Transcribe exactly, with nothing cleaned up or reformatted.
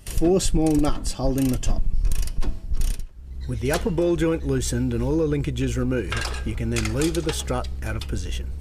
four small nuts holding the top. With the upper ball joint loosened and all the linkages removed, you can then lever the strut out of position.